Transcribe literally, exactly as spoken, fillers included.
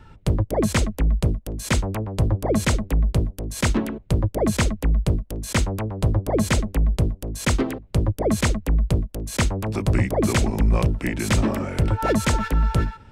The beat that will not be denied.